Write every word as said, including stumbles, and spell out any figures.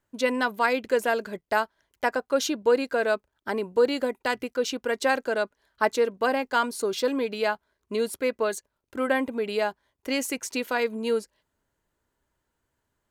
जेन्ना वायट गजाल घडटा ताका कशी बरी करप आनी बरी घडटा ती कशी प्रचार करप हाचेर बरें काम social media, news papers, prudent media, three sixty five news